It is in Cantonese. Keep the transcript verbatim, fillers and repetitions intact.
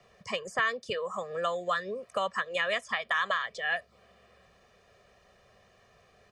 坪山橋紅路搵個朋友一齊打麻雀